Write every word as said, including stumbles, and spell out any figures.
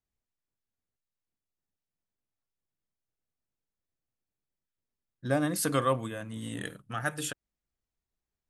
لا انا نفسي اجربه يعني، ما حدش.